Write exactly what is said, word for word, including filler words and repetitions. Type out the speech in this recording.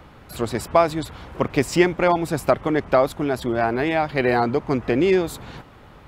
nuestros espacios, porque siempre vamos a estar conectados con la ciudadanía, generando contenidos